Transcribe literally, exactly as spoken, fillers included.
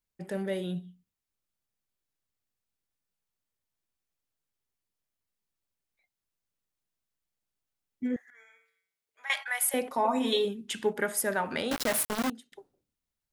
também. Uhum. Mas, mas você corre, tipo, profissionalmente, assim, tipo.